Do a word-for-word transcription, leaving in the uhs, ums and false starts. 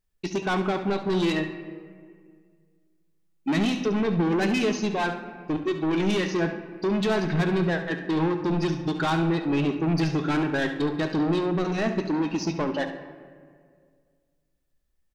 किसी काम का अपना अपना ये है नहीं। तुमने बोला ही ऐसी बात, तुमने बोली ही ऐसी बात। तुम जो आज घर में बैठते हो, तुम जिस दुकान में नहीं तुम जिस दुकान में बैठते हो, क्या तुमने वो बनाया कि तुमने किसी कॉन्ट्रैक्ट